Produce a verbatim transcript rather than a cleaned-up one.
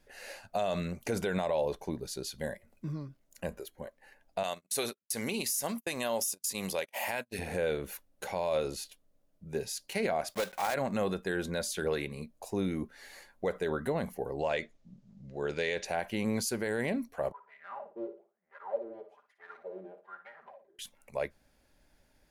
Um, because they're not all as clueless as Severian mm-hmm. at this point. Um, so to me, something else, it seems like, had to have caused this chaos, but I don't know that there's necessarily any clue what they were going for. Like, were they attacking Severian? Probably. Like,